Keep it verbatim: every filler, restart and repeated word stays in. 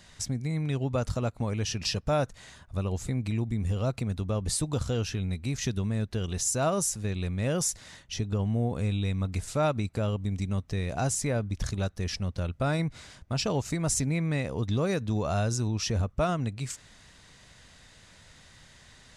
תסמינים נראו בהתחלה כמו אלה של שפעת, אבל הרופאים גילו במהרה כי מדובר בסוג אחר של נגיף שדומה יותר לסארס ולמרס, שגרמו למגפה בעיקר במדינות אסיה בתחילת שנות האלפיים. מה שהרופאים הסינים עוד לא ידעו אז הוא שהפעם נגיף